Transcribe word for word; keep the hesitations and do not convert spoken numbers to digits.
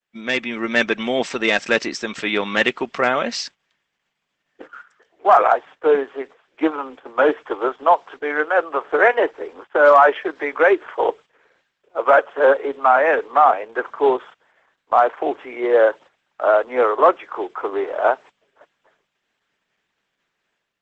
maybe remembered more for the athletics than for your medical prowess? Well, I suppose it's given to most of us not to be remembered for anything, so I should be grateful. But uh, in my own mind, of course, my forty-year uh, neurological career